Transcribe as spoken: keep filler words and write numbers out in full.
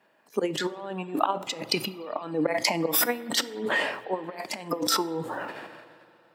select drawing a new object if you are on the rectangle frame tool or rectangle tool